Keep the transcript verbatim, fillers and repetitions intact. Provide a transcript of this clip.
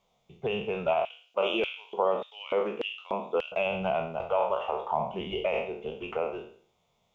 thinking that the year for us, everything comes to an end and the government has completely exited because